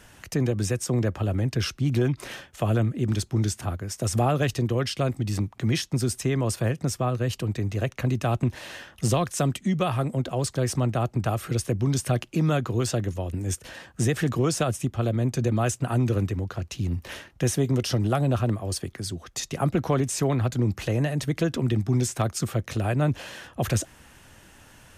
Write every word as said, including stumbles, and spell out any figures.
in der Besetzung der Parlamente spiegeln, vor allem eben des Bundestages. Das Wahlrecht in Deutschland mit diesem gemischten System aus Verhältniswahlrecht und den Direktkandidaten sorgt samt Überhang- und Ausgleichsmandaten dafür, dass der Bundestag immer größer geworden ist. Sehr viel größer als die Parlamente der meisten anderen Demokratien. Deswegen wird schon lange nach einem Ausweg gesucht. Die Ampelkoalition hatte nun Pläne entwickelt, um den Bundestag zu verkleinern auf das